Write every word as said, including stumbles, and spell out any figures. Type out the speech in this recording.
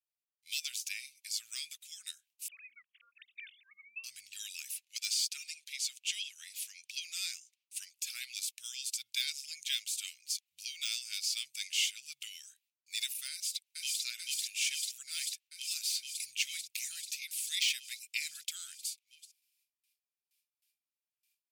Mother's Day is around the corner. Mom in your life with a stunning piece of jewelry from Blue Nile. From timeless pearls to dazzling gemstones, Blue Nile has something she'll adore. Need it fast? Most items can ship overnight. Plus, enjoy guaranteed free shipping and returns.